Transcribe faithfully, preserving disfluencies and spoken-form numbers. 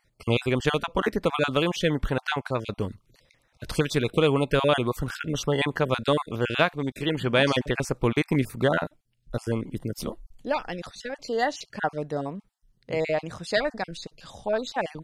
כנראה זה גם שאלה אותה פוליטית, אבל הדברים שהם מבחינתם קו אדום. את חושבת שלכל ארגוני טרור האלה באופן חד משמעי אין קו אדום, ורק במקרים שבהם האינטרס הפוליטי נפגע, אז הם יתנצלו? לא, אני חושבת שיש קו אדום. אני חושבת גם שככל שהארגון